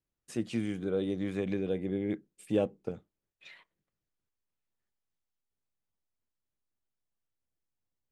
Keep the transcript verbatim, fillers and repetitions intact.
sekiz yüz lira, yedi yüz elli lira gibi bir fiyattı.